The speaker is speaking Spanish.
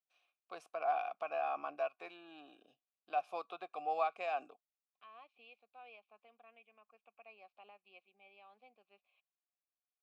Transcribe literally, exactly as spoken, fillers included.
Pues para para mandarte el las fotos de cómo va quedando. Ah, sí, eso todavía está temprano y yo me acuesto por ahí hasta las diez y media, once, entonces